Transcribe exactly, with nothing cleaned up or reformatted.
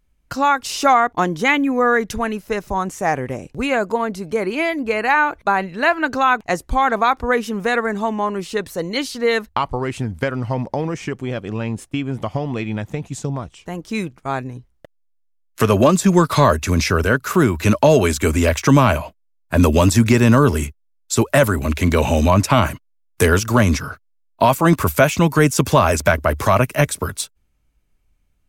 Clock sharp on January twenty-fifth on Saturday. We are going to get in, get out by eleven o'clock as part of Operation Veteran Home Ownership's initiative. Operation Veteran Home Ownership. We have Elaine Stevens, the home lady, and I thank you so much. Thank you, Rodney. For the ones who work hard to ensure their crew can always go the extra mile, and the ones who get in early so everyone can go home on time, there's Grainger, offering professional-grade supplies backed by product experts